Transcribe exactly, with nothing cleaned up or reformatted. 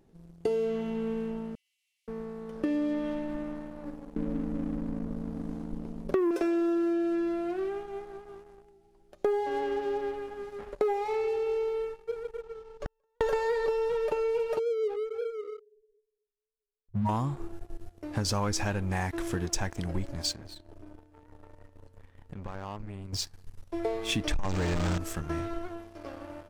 Ma has always had a knack for detecting weaknesses, and by all means, she tolerated none from me.